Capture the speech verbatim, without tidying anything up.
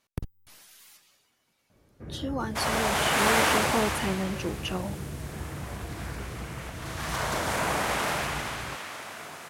吃完所有食物之后才能煮粥。